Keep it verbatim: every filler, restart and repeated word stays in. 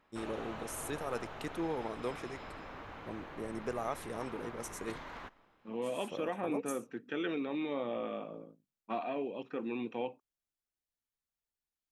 لو بصيت على دكته هو ما عندهمش دكة. هم يعني بالعافية عنده لعيبة أساسية. هو اه بصراحة انت فخلاص. بتتكلم ان هم حققوا اكتر من المتوقع.